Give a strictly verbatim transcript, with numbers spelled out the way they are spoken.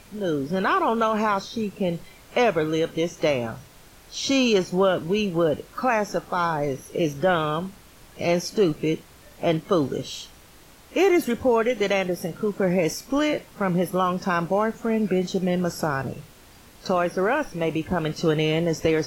news, and I don't know how she can ever live this down. She is what we would classify as, as dumb and stupid and foolish. It is reported that Anderson Cooper has split from his longtime boyfriend, Benjamin Massani. Toys R Us may be coming to an end as they are